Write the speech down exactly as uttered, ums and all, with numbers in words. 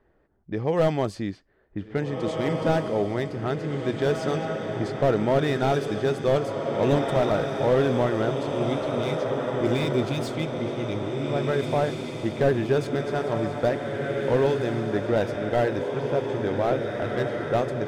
The whole round was his. He's plunging to swim tag or went hunting with the Jazz Sons. He spotted Molly and Alice, the Jazz Daughters, along Twilight. Already Molly Rams were reaching the edge. He laid the Jazz feet before the moonlight by the fire. He carried the Jazz grandsons on his back, or rolled them in the grass, and guided the first step to the wild adventure down to the